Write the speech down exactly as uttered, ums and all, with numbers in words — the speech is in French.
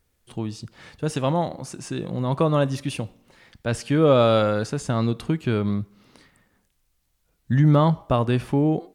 se trouve ici. Tu vois, c'est vraiment, c'est, c'est, on est encore dans la discussion. Parce que euh, ça, c'est un autre truc. Euh, l'humain, par défaut,